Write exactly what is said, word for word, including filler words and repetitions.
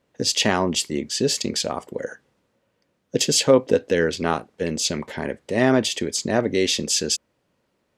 has challenged the existing software. Let's just hope that there has not been some kind of damage to its navigation system.